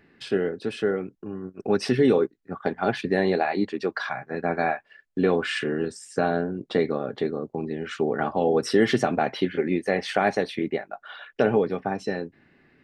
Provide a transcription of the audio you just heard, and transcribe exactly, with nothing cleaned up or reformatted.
是，就是，嗯，我其实有很长时间以来一直就卡在大概六十三这个这个公斤数，然后我其实是想把体脂率再刷下去一点的，但是我就发现。